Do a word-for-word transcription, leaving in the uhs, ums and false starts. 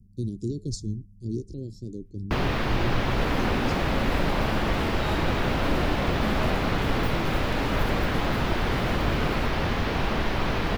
En aquella ocasión había trabajado con...